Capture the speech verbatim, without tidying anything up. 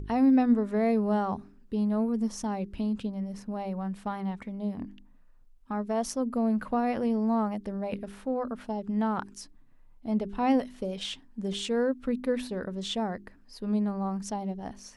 I remember very well being over the side painting in this way one fine afternoon, our vessel going quietly along at the rate of four or five knots, and a pilot fish, the sure precursor of a shark, swimming alongside of us.